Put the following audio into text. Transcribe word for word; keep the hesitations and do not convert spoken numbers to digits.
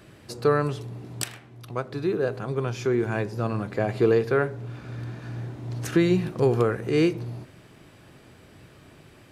terms. But to do that, I'm gonna show you how it's done on a calculator. three over eight